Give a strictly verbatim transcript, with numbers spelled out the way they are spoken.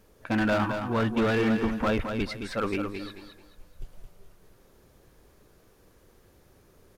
Canada was divided into five basic surveys.